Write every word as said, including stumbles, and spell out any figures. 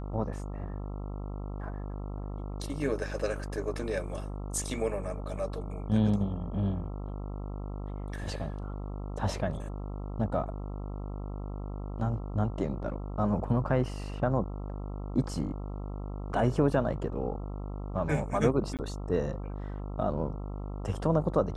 そうですね。企業で働くということには、まあ、つきものなのかなと思うんだけど。うんうん。確かに。確かに。なんか、なん、なんて言うんだろう。あの、この会社の一代表じゃないけど、あの、窓口として、あの、適当なことはでき